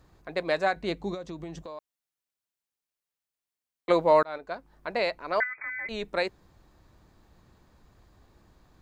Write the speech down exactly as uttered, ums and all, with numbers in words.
అంటే మెజారిటీ ఎక్కువగా చూపించుకోవాలి పోవడానిక అంటే అనవసరమైన ఈ ప్రయత్నం